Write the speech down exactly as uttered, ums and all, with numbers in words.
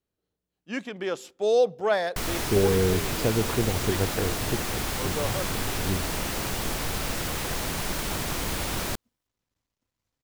You can be a spoiled brat. Que tu s'adopterais dans cette affaire.